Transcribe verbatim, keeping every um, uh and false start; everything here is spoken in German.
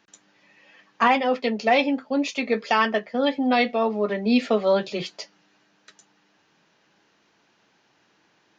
Ein auf dem gleichen Grundstück geplanter Kirchenneubau wurde nie verwirklicht.